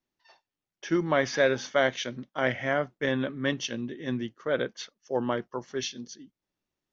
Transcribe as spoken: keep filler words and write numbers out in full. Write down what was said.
To my satisfaction, I have been mentioned in the credits for my proficiency.